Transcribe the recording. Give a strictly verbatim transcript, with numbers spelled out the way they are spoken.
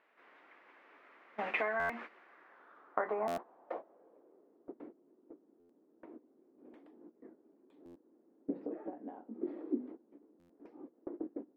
Want to try Ryan? Or Dan? You're still setting up.